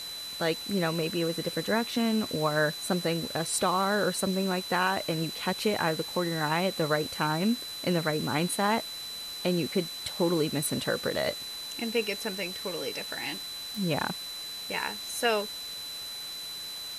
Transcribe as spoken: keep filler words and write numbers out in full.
like, you know, maybe it was a different direction or something, a star or something like that, and you catch it out of the corner of your eye at the right time, in the right mindset, and you could totally misinterpret it. And think it's something totally different. Yeah. Yeah. So